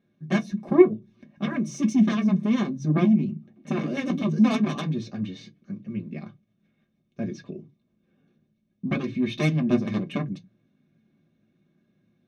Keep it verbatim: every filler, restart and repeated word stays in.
That's cool. I heard sixty thousand fans waiting. To, no, no, I'm just, I'm just, I mean, yeah, that is cool. But if your stadium doesn't have a choking